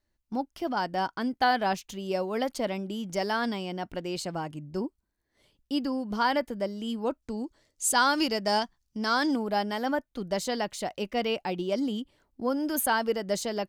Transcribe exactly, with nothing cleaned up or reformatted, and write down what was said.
ಮುಖ್ಯವಾದ ಅಂತಾರಾಷ್ಟ್ರೀಯ ಒಳಚರಂಡಿ ಜಲಾನಯನ ಪ್ರದೇಶವಾಗಿದ್ದು, ಇದು ಭಾರತದಲ್ಲಿ ಒಟ್ಟು ಸಾವಿರದ ನಾನ್ನೂರ ನಲವತ್ತು ದಶಲಕ್ಷ ಎಕರೆ ಅಡಿಯಲ್ಲಿ ಒಂದು ಸಾವಿರ ದಶಲಕ್ಷ